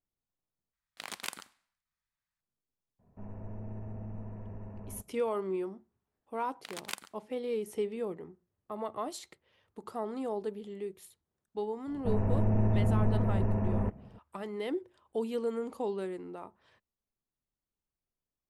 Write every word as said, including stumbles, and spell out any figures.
İstiyor muyum? Horatio, Ophelia'yı seviyorum. Ama aşk, bu kanlı yolda bir lüks. Babamın ruhu mezardan haykırıyor. Annem o yılanın kollarında.